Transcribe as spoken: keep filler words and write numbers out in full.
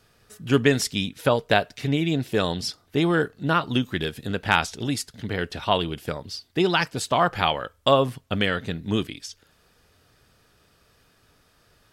Drabinsky felt that Canadian films, they were not lucrative in the past, at least compared to Hollywood films. They lacked the star power of American movies.